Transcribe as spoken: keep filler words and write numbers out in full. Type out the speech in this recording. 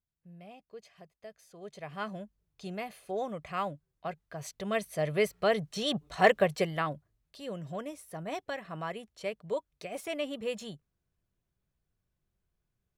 मैं कुछ हद तक सोच रहा हूँ कि मैं फोन उठाऊँ और कस्टमर सर्विस पर जी भरकर चिल्लाऊँ कि उन्होंने समय पर हमारी चेक बुक कैसे नहीं भेजी।